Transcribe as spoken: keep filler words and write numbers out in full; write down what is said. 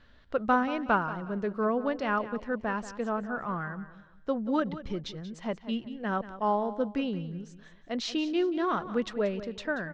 But by and by, when the girl went out with her basket on her arm, the wood pigeons had eaten up all the beans, and she knew not which way to turn.